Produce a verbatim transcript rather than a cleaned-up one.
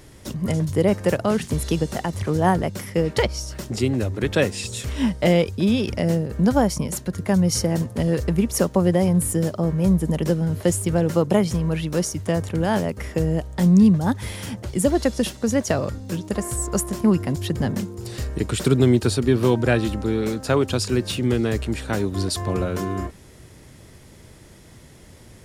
dyrektor Olsztyńskiego Teatru Lalek. Cześć. Dzień dobry, cześć. I no właśnie, spotykamy się w lipcu, opowiadając o Międzynarodowym Festiwalu Wyobraźni i Możliwości Teatru Lalek Anima. Zobacz, jak to szybko zleciało, że teraz ostatni weekend przed nami. Jakoś trudno mi to sobie wyobrazić, bo cały czas lecimy na jakimś haju w zespole.